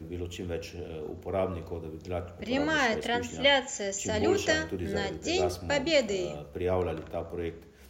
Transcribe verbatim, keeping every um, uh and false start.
bilo čim več uporabnikov, da bi bila Прямая трансляция салюта на День Победы. Prijavljali ta projekt